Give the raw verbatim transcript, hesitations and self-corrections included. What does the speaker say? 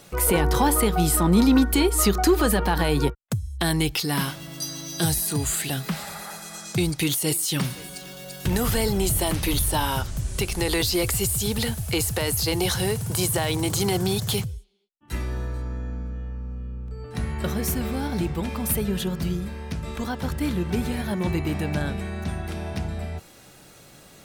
C'est à trois services en illimité sur tous vos appareils. Un éclat, un souffle, une pulsation. Nouvelle Nissan Pulsar. Technologie accessible, espace généreux, design dynamique. Recevoir les bons conseils aujourd'hui pour apporter le meilleur à mon bébé demain.